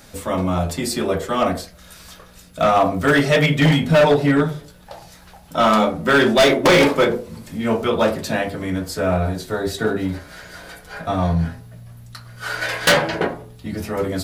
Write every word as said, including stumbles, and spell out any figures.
from uh, T C Electronics. Um, very heavy duty pedal here, uh, very lightweight, but you know, built like a tank. I mean, it's uh, it's very sturdy. Um, you can throw it against